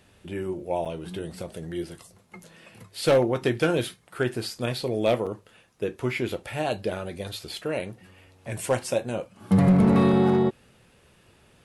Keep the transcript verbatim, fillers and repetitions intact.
do while I was doing something musical. So what they've done is create this nice little lever that pushes a pad down against the string and frets that note.